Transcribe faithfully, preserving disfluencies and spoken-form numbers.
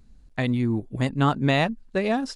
And you went not mad? They asked.